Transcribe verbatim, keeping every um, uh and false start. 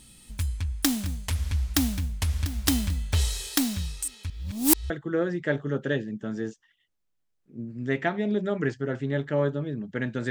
Cálculo dos y cálculo tres, entonces le cambian los nombres, pero al fin y al cabo es lo mismo. Pero entonces